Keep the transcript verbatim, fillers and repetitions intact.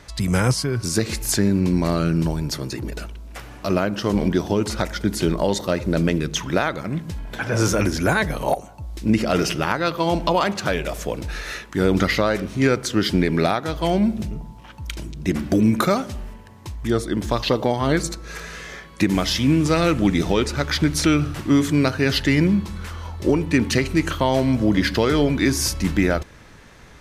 Die Maße sechzehn mal neunundzwanzig Meter. Allein schon, um die Holzhackschnitzel in ausreichender Menge zu lagern. Ach, das ist alles Lagerraum? Nicht alles Lagerraum, aber ein Teil davon. Wir unterscheiden hier zwischen dem Lagerraum, dem Bunker, wie das im Fachjargon heißt, dem Maschinensaal, wo die Holzhackschnitzelöfen nachher stehen, und dem Technikraum, wo die Steuerung ist, die B H